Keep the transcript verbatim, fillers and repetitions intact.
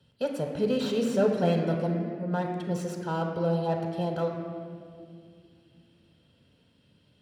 "It's a pity she's so plain-lookin'," remarked Missus Cobb, blowing out the candle.